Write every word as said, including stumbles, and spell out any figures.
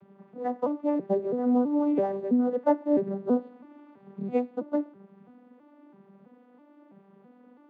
La confianza y un amor muy grande, no de parte de los dos. Y esto pues